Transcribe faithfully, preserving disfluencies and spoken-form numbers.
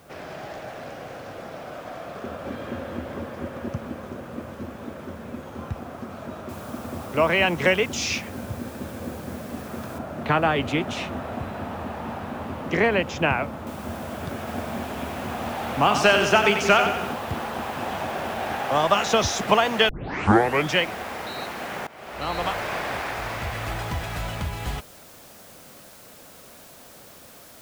Florian Grlić. Kalajic. Grlić now. Marcel Sabitzer. Well, that's a splendid challenging.